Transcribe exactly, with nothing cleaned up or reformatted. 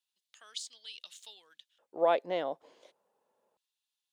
personally afford right now.